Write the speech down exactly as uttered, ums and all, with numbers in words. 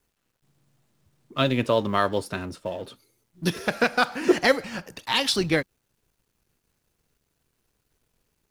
I think it's all the Marvel stands' fault. Every, actually, Gary,